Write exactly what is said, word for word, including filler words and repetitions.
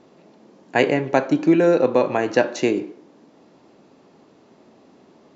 I Am particular about My Japchae